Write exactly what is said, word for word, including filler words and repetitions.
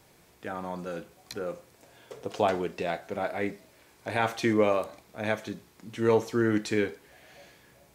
down on the the, the plywood deck. But I, I I have to uh, I have to drill through to